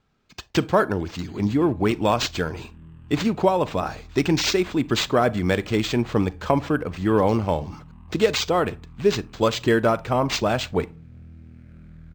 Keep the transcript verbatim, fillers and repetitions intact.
to partner with you in your weight loss journey. If you qualify, they can safely prescribe you medication from the comfort of your own home. To get started, visit plushcare dot com slash weight.